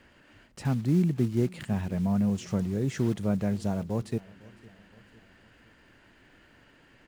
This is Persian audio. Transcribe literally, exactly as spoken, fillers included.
تبدیل به یک قهرمان استرالیایی شد و در ضربات